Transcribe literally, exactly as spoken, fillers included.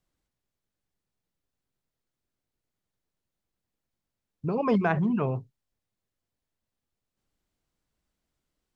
No, me imagino.